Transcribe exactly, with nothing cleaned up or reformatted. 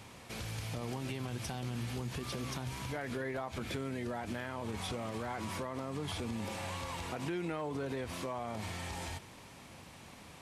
uh, one game at a time and one pitch at a time. We've got a great opportunity right now that's uh, right in front of us, and I do know that if uh,